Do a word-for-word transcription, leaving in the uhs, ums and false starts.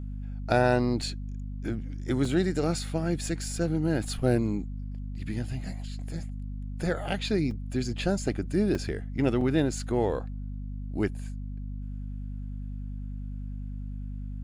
And it, it was really the last five, six, seven minutes when you began thinking, they're, they're actually, there's a chance they could do this here. You know, they're within a score with